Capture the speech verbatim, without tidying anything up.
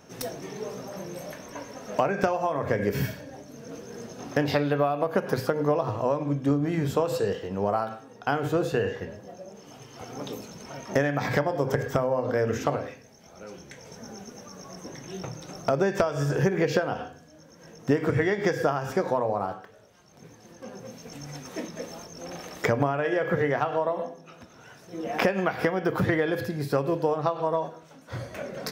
arrinta waxaan arkaa gif in xildhibaano ka tirsan golaha oo aan gudoomiyuhu soo saxiixin waraaq aan soo saxiixin inay maxkamadda tagtaa waa qeyr sharci haday taas hirgashana dee ku xigeen kasta ha iska qoro waraaq kamaaraya ku xiga ha qoro kan maxkamadda ku xiga laftigiisa haduu doono ha qoro